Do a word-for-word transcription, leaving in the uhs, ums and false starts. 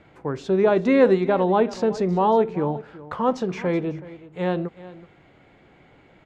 force. So the idea that you got a light-sensing molecule concentrated in